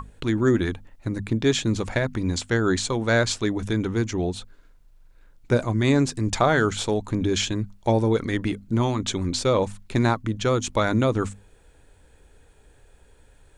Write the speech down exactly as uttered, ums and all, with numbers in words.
deeply rooted, and the conditions of happiness vary so vastly with individuals that a man's entire soul condition, although it may be known to himself, cannot be judged by another